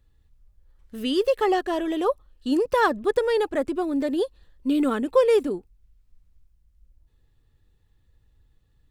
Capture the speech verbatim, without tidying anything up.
వీధి కళాకారులలో ఇంత అద్భుతమైన ప్రతిభ ఉందని నేను అనుకోలేదు.